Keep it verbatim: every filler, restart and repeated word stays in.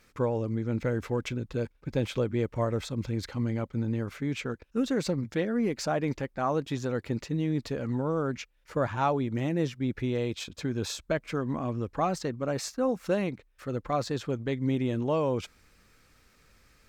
April, and we've been very fortunate to potentially be a part of some things coming up in the near future. Those are some very exciting technologies that are continuing to emerge for how we manage B P H through the spectrum of the prostate. But I still think for the prostates with big, median, lows,